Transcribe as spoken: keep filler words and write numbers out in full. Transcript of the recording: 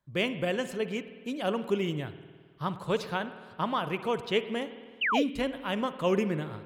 Bank balance ᱞᱟᱹᱜᱤᱫ ᱤᱧ ᱟᱞᱚᱢ ᱠᱩᱞᱤᱭᱤᱧᱟ ᱾ ᱟᱢ ᱠᱷᱚᱡ ᱠᱷᱟᱱ ᱟᱢᱟᱜ ᱨᱮᱠᱚᱨᱰ ᱪᱮᱠ ᱢᱮ ᱾ ᱤᱧ ᱴᱷᱮᱱ ᱟᱭᱢᱟ ᱠᱟᱹᱣᱰᱤ ᱢᱮᱱᱟᱜᱼᱟ ᱾